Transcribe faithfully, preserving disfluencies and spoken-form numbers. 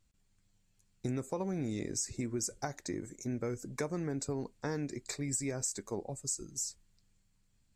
In the following years he was active in both governmental and ecclesiastical offices.